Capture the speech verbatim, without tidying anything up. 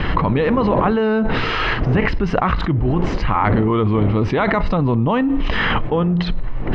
kommen. Ja, immer so alle sechs bis acht Geburtstage oder so etwas. Ja, gab es dann so einen neuen und